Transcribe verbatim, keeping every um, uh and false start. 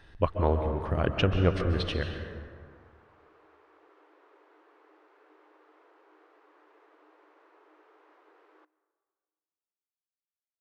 Buck Mulligan cried, jumping up from his chair.